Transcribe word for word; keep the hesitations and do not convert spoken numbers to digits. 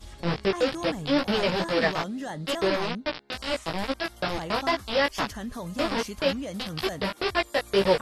爱多美花女王软胶囊，槐花是传统药食同源成分。